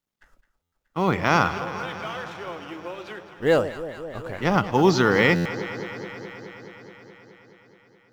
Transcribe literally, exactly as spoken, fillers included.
Oh, yeah. Really? Okay. Yeah, hoser, eh?